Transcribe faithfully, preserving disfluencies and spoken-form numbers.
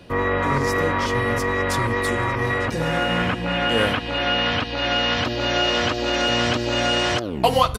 Is the chance to do my thing. Yeah. I want